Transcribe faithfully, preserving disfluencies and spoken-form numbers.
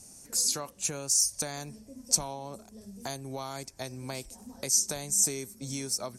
Structures stand tall and wide and make extensive use of